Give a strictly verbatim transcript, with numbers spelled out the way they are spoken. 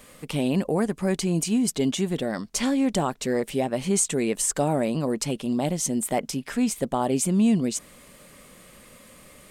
or the proteins used in Juvederm. Tell your doctor if you have a history of scarring or taking medicines that decrease the body's immune response.